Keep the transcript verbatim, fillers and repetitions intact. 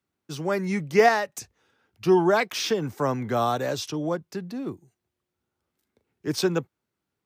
is when you get direction from God as to what to do. It's in the